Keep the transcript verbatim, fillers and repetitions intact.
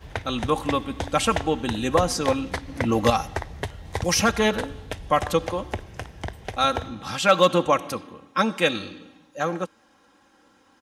আল বুখলু বিত-তাশাব্বুহ বিল-লিবাস ওয়াল-লুগাত, পোশাকের পার্থক্য আর ভাষাগত পার্থক্য। আঙ্কেল এখন